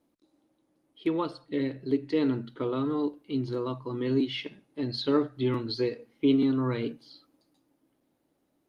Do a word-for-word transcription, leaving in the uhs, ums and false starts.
He was a lieutenant colonel in the local militia and served during the Fenian Raids.